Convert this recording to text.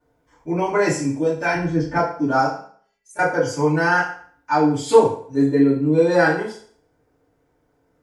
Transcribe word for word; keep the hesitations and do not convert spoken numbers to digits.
Un hombre de cincuenta años es capturado. Esta persona abusó desde los nueve años